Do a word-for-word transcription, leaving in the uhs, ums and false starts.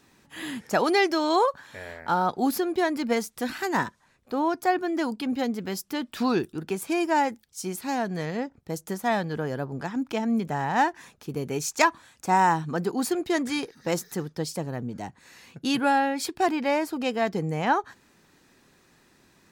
자, 오늘도 네. 어, 웃음 편지 베스트 하나, 또 짧은데 웃긴 편지 베스트 둘, 이렇게 세 가지 사연을 베스트 사연으로 여러분과 함께 합니다. 기대되시죠? 자, 먼저 웃음 편지 베스트부터 시작을 합니다. 일월 십팔일에 소개가 됐네요.